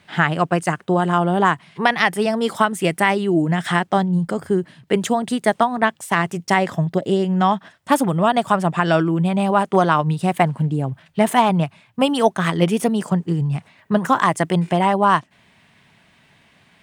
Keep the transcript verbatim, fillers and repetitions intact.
หายออกไปจากตัวเราแล้วล่ะมันอาจจะยังมีความเสียใจอยู่นะคะตอนนี้ก็คือเป็นช่วงที่จะต้องรักษาจิตใจของตัวเองเนาะถ้าสมมติว่าในความสัมพันธ์เรารู้แน่ๆว่าตัวเรามีแค่แฟนคนเดียวและแฟนเนี่ยไม่มีโอกาสเลยที่จะมีคนอื่นเนี่ยมันก็อาจจะเป็นไปได้ว่า